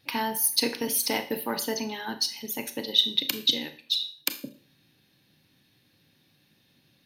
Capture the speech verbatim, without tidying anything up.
Kaz took this step before setting out his expedition to Egypt.